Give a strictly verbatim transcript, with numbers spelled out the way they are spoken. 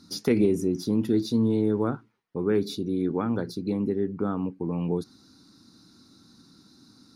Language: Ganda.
Kitegeeza ekintu ekinywebwa oba ekiriibwa nga kigendereddwamu kulongoosa.